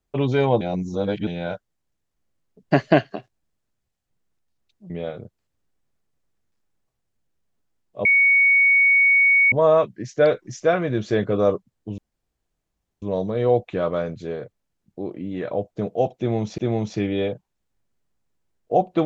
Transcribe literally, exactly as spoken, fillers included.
uzayamadı yalnız Anakin ya. Yani. Ama ister ister miydim senin kadar uzun olmayı? Yok ya bence. Bu iyi. Optimum, optimum, optimum seviye. Optimum